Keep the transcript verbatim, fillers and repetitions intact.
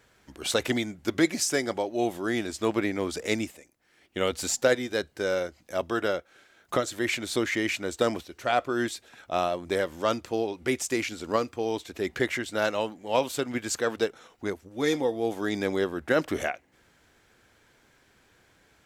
Like, I mean, the biggest thing about Wolverine is nobody knows anything. You know, it's a study that uh, Alberta Conservation Association has done with the trappers. Uh, they have run pole, bait stations and run poles to take pictures and that. And all, all of a sudden we discovered that we have way more Wolverine than we ever dreamt we had.